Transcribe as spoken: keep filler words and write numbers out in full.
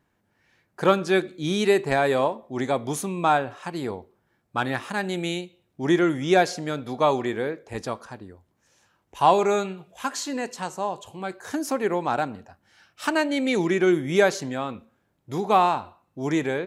그런즉 이 일에 대하여 우리가 무슨 말 하리요? 만일 하나님이 우리를 위하시면 누가 우리를 대적하리요? 바울은 확신에 차서 정말 큰 소리로 말합니다. 하나님이 우리를 위하시면 누가 우리를